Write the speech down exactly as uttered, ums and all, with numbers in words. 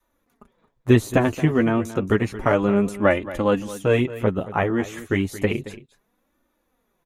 This statute renounced the British Parliament's right to legislate for the Irish Free State.